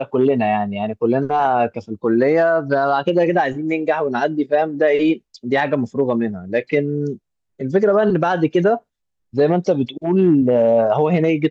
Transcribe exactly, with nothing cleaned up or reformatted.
كلنا يعني يعني كلنا ك- في الكليه بعد كده كده عايزين ننجح ونعدي، فاهم؟ ده ايه، دي حاجه مفروغه منها. لكن الفكره بقى ان بعد كده زي ما انت بتقول، آه، هو هنا يجي